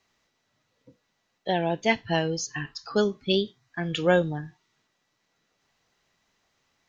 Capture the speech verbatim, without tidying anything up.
There are depots at Quilpie and Roma.